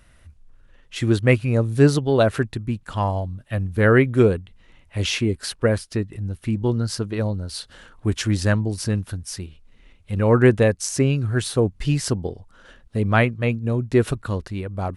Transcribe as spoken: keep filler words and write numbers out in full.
She was making a visible effort to be calm and very good, as she expressed it, in the feebleness of illness which resembles infancy, in order that, seeing her so peaceable, they might make no difficulty about